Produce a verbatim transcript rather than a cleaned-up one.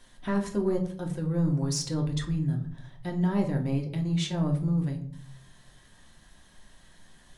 Half the width of the room was still between them, and neither made any show of moving.